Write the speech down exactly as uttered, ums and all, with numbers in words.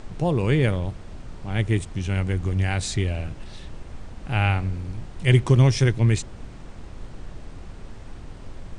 Un po' lo ero, non è che bisogna vergognarsi a, a, a riconoscere come